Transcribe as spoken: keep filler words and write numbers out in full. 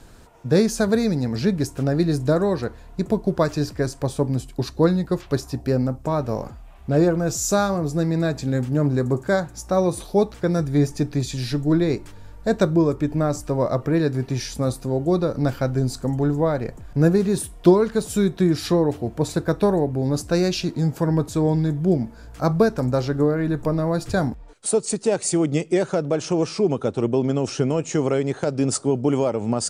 Да и со временем жиги становились дороже, и покупательская способность у школьников постепенно падала. Наверное, самым знаменательным днем для быка стала сходка на двести тысяч «Жигулей». Это было пятнадцатого апреля две тысячи шестнадцатого года на Ходынском бульваре. Навели столько суеты и шороху, после которого был настоящий информационный бум. Об этом даже говорили по новостям. В соцсетях сегодня эхо от большого шума, который был минувшей ночью в районе Ходынского бульвара в Москве.